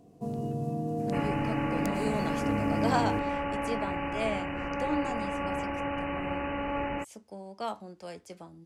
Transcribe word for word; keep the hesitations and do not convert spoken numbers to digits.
こういう格好のような人とかが一番で、どんなに忙しくってもそこが本当は一番